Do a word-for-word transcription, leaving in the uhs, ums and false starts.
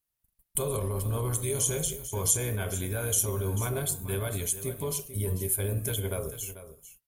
Todos los nuevos dioses poseen habilidades sobrehumanas de varios tipos y en diferentes grados.